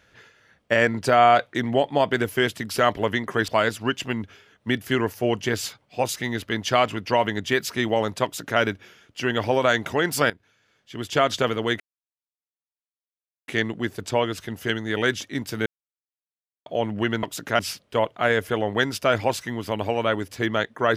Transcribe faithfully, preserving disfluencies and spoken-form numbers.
And uh, in what might be the first example of increased players, Richmond midfielder for Jess Hosking has been charged with driving a jet ski while intoxicated during a holiday in Queensland. She was charged over the weekend with the Tigers confirming the alleged incident on women intoxicated dot A F L on Wednesday. Hosking was on holiday with teammate Grace